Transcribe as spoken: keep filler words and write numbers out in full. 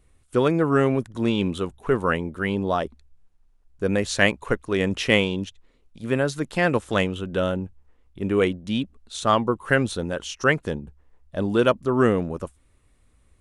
filling the room with gleams of quivering green light. Then they sank quickly and changed, even as the candle flames had done, into a deep, somber crimson that strengthened and lit up the room with a